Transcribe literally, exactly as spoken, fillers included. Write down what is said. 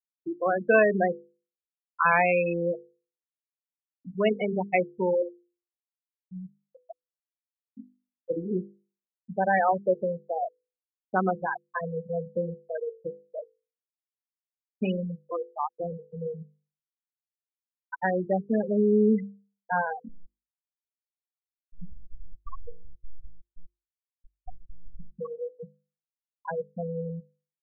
people are good. Like, I went into high school, but I also think that some of that time is when things started to like change or soften. I mean, I definitely um, I can